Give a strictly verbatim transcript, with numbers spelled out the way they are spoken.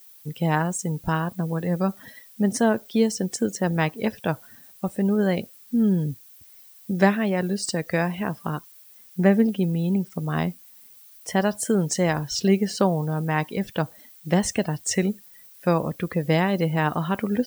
en kæreste, en partner, whatever. Men så giver os en tid til at mærke efter og finde ud af, hmm, hvad har jeg lyst til at gøre herfra? Hvad vil give mening for mig? Tag dig tiden til at slikke sorgen og mærke efter, hvad skal der til, for at du kan være i det her, og har du lyst